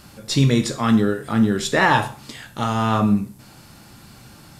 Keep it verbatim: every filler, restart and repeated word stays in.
teammates on your on your staff, um,